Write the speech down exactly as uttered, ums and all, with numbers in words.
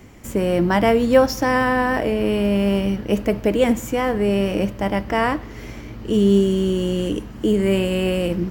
Es maravillosa eh, esta experiencia de estar acá y, y de